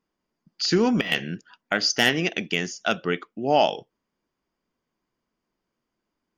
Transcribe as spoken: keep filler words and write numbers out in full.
Two men are standing against a brick wall.